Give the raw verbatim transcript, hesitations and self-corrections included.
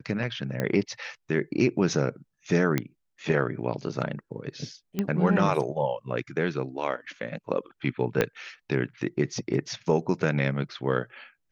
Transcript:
connection there. It's there. It was a very, very well-designed voice, it and was. We're not alone. Like, there's a large fan club of people that there. It's its vocal dynamics were